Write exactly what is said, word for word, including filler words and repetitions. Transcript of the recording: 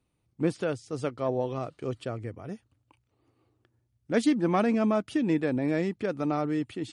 မစ္စတာဆာဆာကာဝါကပြောကြားခဲ့ပါတယ်။လက်ရှိမြန်မာနိုင်ငံမှာဖြစ်နေတဲ့နိုင်ငံရေးပြဿနာတွေဖြေ